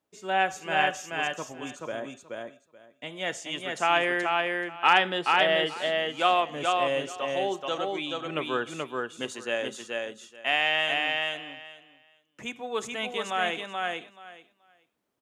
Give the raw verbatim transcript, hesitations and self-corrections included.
His last match, match was a couple, weeks, couple back. weeks back. And yes, he is yes, retired. retired. I miss I Edge. Edge. Y'all miss y'all Edge. Miss the whole the W W E universe, universe misses Edge. Misses Edge. And, and people was people thinking was like, thinking like